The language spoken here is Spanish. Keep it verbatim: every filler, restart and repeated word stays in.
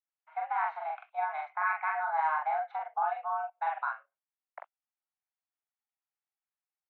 La gestión de la selección está a cargo de la Deutscher Volleyball Verband.